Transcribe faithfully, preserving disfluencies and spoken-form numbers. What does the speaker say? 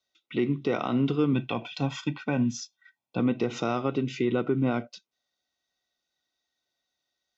blinkt der andere mit doppelter Frequenz, damit der Fahrer den Fehler bemerkt.